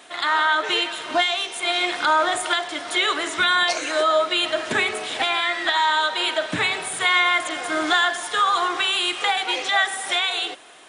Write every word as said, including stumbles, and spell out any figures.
I'll be waiting, all that's left to do is run. You'll be the prince and I'll be the princess. It's a love story, baby, just stay.